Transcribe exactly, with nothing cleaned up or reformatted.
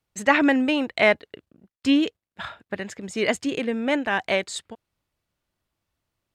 Så der har man ment, at de, hvordan skal man sige, altså de elementer af et sprog,